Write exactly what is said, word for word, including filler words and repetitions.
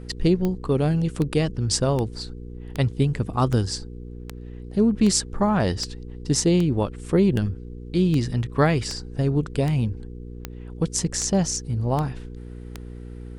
people could only forget themselves and think of others, they would be surprised to see what freedom, ease, and grace they would gain, what success in life.